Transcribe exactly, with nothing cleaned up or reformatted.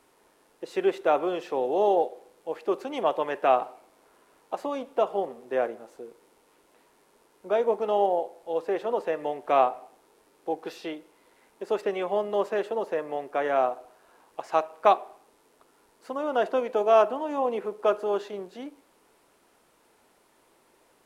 記した文章を一つにまとめた、そういった本であります。外国の聖書の専門家、牧師、そして日本の聖書の専門家や作家、そのような人々がどのように復活を信じ、